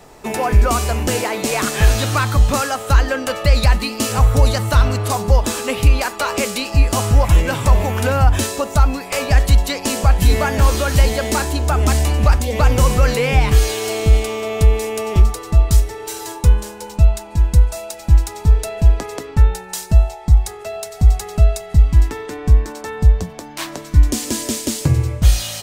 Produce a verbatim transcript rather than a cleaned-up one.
월러던 배야야 제바코 펄러 살런도 때야디 이 어호야 사무 터보 내 히야타 에디 이 어호 러호고 클러 포사무 에야 지제 이바티바 노돌레 예바티바 바티바 노돌레